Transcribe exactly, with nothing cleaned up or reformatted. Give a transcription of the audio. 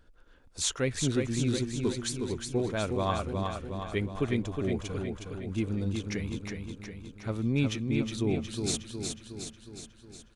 The scrapings of leaves of books that were brought out of Ireland, being put into water and given them to drink, have immediately absorbed the